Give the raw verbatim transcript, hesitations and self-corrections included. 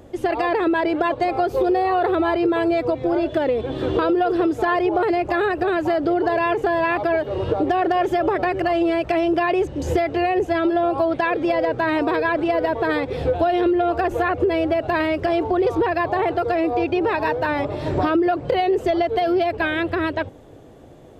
सरकार हमारी बातें को सुने और हमारी मांगे को पूरी करे। हम लोग हम सारी बहनें कहां कहां से दूर दरार से आकर दर दर से भटक रही हैं। कहीं गाड़ी से ट्रेन से हम लोगों को उतार दिया जाता है, भगा दिया जाता है, कोई हम लोगों का साथ नहीं देता है। कहीं पुलिस भगाता है तो कहीं टीटी भगाता है। हम लोग ट्रेन से लेते हुए कहां कहां तक